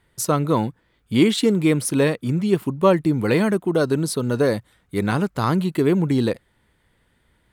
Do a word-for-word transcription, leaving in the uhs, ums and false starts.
அரசாங்கம் ஏசியன் கேம்ஸ்ல இந்திய football team விளையாடக் கூடாதுன்னு சொன்னத என்னால தாங்கிக்கவே முடியல.